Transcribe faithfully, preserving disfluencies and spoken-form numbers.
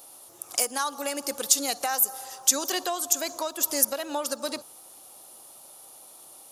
Една от големите причини е тази, че утре този човек, който ще изберем, може да бъде